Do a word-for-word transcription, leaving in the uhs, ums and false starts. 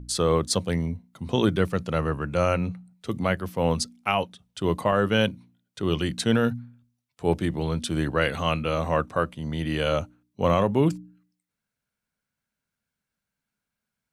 So it's something completely different than I've ever done. Took microphones out to a car event, to Elite Tuner, pull people into the Right Honda Hard Parking Media One Auto booth.